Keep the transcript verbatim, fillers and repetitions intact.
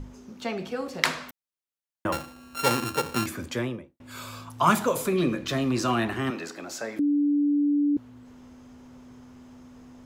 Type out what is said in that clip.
Jamie killed him. No, well, you've got beef with Jamie. I've got a feeling that Jamie's iron hand is going to save